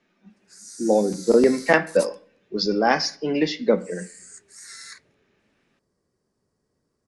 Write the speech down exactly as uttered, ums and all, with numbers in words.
Lord William Campbell was the last English governor.